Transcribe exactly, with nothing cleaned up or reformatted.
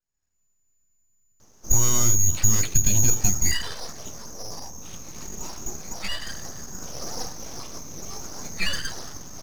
Ouais, ouais, mais tu veux acheter ta liberté, quoi.